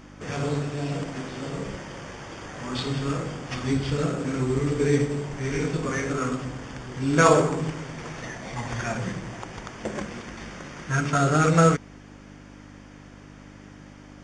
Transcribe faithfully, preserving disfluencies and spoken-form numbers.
ആശംസ അപേക്ഷ അങ്ങനെ ഓരോരുത്തരെയും പേരെടുത്ത് പറയേണ്ടതാണ്. എല്ലാവർക്കും നമസ്കാരം. ഞാൻ സാധാരണ